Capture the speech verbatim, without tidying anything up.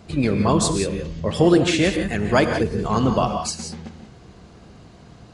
Using your mouse wheel or holding Shift and right-clicking on the box.